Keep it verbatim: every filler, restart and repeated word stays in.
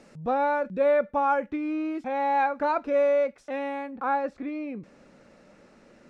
Birthday parties have cupcakes and ice cream.